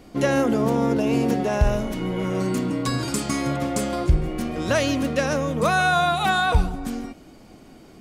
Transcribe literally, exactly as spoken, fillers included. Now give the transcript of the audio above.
Down, oh, lay me down. Lay me down, whoa.